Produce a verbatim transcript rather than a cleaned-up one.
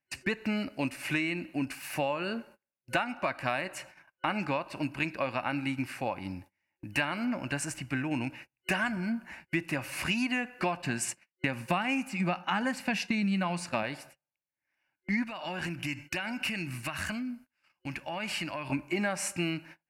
Bitten und Flehen und voll Dankbarkeit an Gott und bringt eure Anliegen vor ihn. Dann, und das ist die Belohnung, dann wird der Friede Gottes, der weit über alles Verstehen hinausreicht, über euren Gedanken wachen und euch in eurem Innersten